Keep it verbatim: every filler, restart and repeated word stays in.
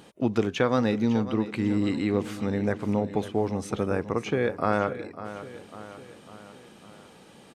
отдалечаване един от друг и, и в нали, някаква много по-сложна среда и прочее, а